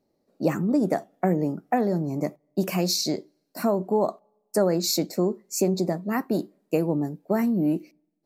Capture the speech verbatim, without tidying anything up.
阳历的二零二六年的一开始，透过这位使徒先知的拉比给我们关于